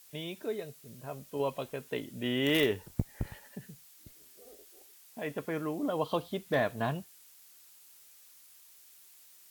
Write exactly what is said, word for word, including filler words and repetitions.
นี้ก็ยังเห็นทำตัวปกติดีใครจะไปรู้ล่ะว่าเขาคิดแบบนั้น